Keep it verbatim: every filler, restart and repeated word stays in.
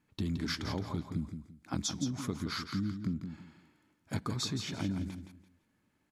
den Gestrauchelten, ans Ufer gespülten, ergoss sich ein